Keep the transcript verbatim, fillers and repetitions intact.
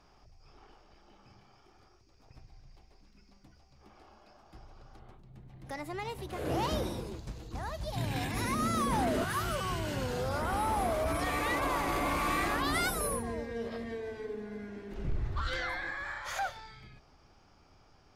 Conoce Maléfica. ¡Ey! ¡Oye! ¡Oh! ¡Oh! ¡Oh!